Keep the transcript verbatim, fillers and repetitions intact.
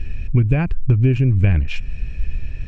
With that, the vision vanished.